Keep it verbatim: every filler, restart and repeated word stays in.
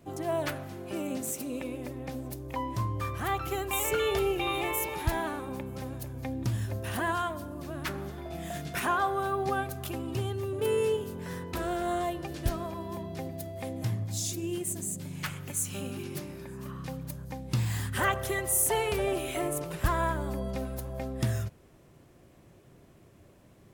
He's here. I can see His power, power, power working in me. I know that Jesus is here. I can see His power.